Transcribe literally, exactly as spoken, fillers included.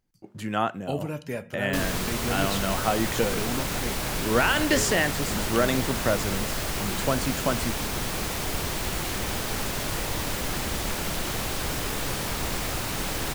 Do not know. And I don't know how you could. Ron DeSantis is running for president in twenty twenty.